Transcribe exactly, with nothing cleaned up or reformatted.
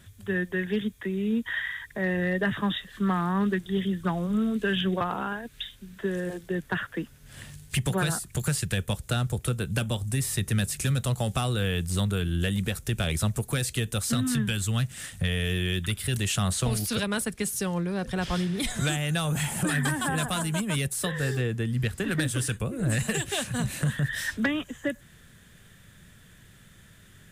de, de vérité, euh, d'affranchissement, de guérison, de joie, puis de, de party. Puis pourquoi, voilà. pourquoi c'est important pour toi d'aborder ces thématiques-là? Mettons qu'on parle, euh, disons, de la liberté, par exemple. Pourquoi est-ce que tu as ressenti mmh. le besoin euh, d'écrire des chansons? Poses-tu ou... vraiment cette question-là après la pandémie? Ben non, ben, ouais, ben, la pandémie, mais il y a toutes sortes de, de, de libertés. Là, ben je sais pas. ben, c'est